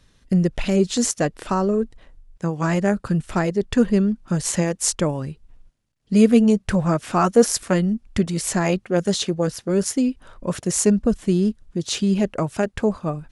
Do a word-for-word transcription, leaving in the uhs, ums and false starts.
In the pages that followed, the writer confided to him her sad story, leaving it to her father's friend to decide whether she was worthy of the sympathy which he had offered to her.